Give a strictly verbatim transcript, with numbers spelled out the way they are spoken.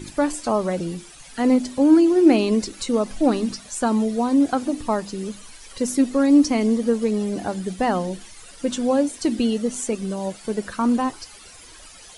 expressed already, and it only remained to appoint some one of the party to superintend the ringing of the bell, which was to be the signal for the combat